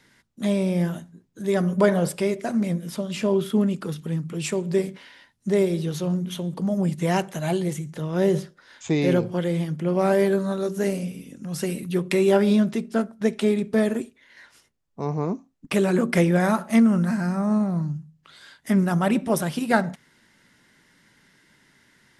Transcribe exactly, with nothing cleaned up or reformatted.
Eh, digamos, bueno, es que también son shows únicos, por ejemplo, el show de, de ellos son, son como muy teatrales y todo eso. Pero, Sí, por ejemplo, va a haber uno de los de, no sé, yo que día vi un TikTok de Katy Perry, ujú. que la loca iba en una, en una mariposa gigante.